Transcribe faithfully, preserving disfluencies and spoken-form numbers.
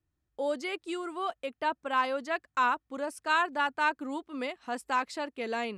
ओजे क्यूर्वो एकटा प्रायोजक आ पुरस्कार दाताक रूपमे हस्ताक्षर कयलनि।